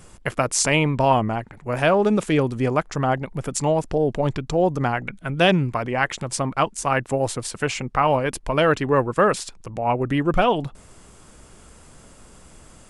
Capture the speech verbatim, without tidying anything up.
If that same bar magnet were held in the field of the electromagnet with its north pole pointed toward the magnet, and then, by the action of some outside force of sufficient power, its polarity were reversed, the bar would be repelled.